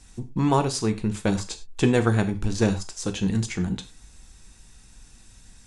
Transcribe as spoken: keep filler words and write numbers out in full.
modestly confessed to never having possessed such an instrument.